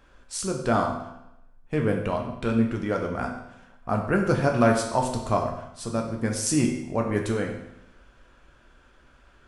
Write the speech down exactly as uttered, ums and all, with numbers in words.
"Slip down," he went on, turning to the other man, "and bring the headlights off the car so that we can see what we are doing."